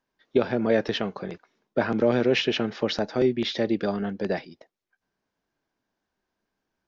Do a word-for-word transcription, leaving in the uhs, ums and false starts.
یا حمایتشان کنید. به همراه رشدشان فرصتهای بیشتری به آنان بدهید.